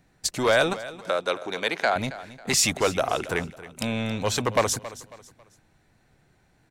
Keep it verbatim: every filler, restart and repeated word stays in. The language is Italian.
S Q L da, da alcuni americani e S Q L da altri. Mm, ho sempre parlato